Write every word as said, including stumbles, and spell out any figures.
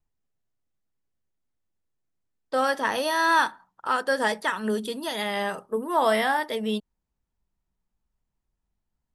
Tôi thấy á, ờ, tôi thấy chọn nữ chính vậy là đúng rồi á, tại vì